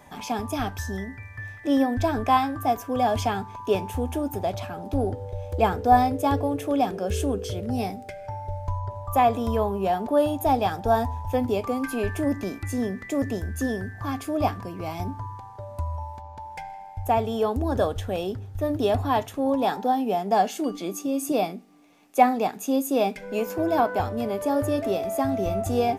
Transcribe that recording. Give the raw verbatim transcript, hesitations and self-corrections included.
马上架平，利用杖杆在粗料上点出柱子的长度，两端加工出两个竖直面，再利用圆规在两端分别根据柱底径、柱顶径画出两个圆，再利用墨斗锤分别画出两端圆的竖直切线，将两切线与粗料表面的交接点相连接，